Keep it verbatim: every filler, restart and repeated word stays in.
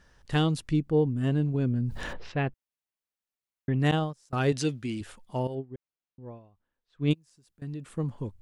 Townspeople, men and women, sat there now, sides of beef, all raw, swings suspended from hooks,